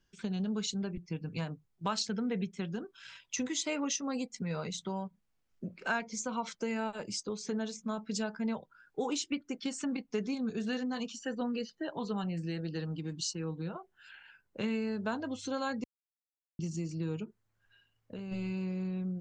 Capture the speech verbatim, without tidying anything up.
senenin başında bitirdim. Yani başladım ve bitirdim. Çünkü şey hoşuma gitmiyor. İşte o ertesi haftaya işte o senarist ne yapacak? Hani o, o iş bitti, kesin bitti değil mi? Üzerinden iki sezon geçti, o zaman izleyebilirim gibi bir şey oluyor. Ee, ben de bu sıralar dizi izliyorum. Ee,